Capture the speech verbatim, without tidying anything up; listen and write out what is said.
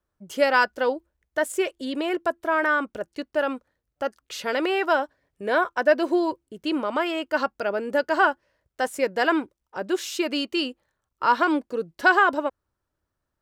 मध्यरात्रौ तस्य ईमेल्पत्राणां प्रत्युत्तरं तत्क्षणमेव न अददुः इति मम एकः प्रबन्धकः तस्य दलम् अदुष्यदिति अहं क्रुद्धः अभवम्।